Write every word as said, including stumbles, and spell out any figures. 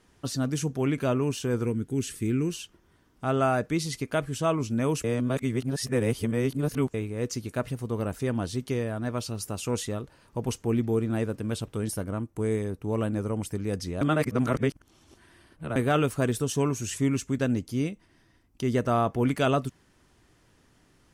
να συναντήσω πολύ καλούς ε, δρομικούς φίλους, αλλά επίσης και κάποιους άλλους νέους. Ε, έτσι και κάποια φωτογραφία μαζί και ανέβασα στα social, όπως πολλοί μπορεί να είδατε μέσα από το Instagram που, ε, του όλα είναι δρόμος τελεία τζι άρ. Μεγάλο ευχαριστώ σε όλους τους φίλους που ήταν εκεί και για τα πολύ καλά του.